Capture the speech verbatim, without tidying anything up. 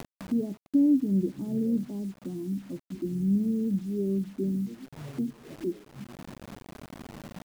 He appears in the early background of the Neo Geo game "Stick Shift".